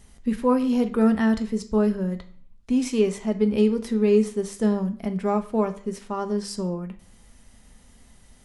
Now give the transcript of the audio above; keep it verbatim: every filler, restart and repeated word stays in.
Before he had grown out of his boyhood, Theseus had been able to raise the stone and draw forth his father's sword.